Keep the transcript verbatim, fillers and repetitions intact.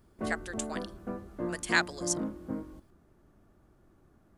Chapter twenty. Metabolism.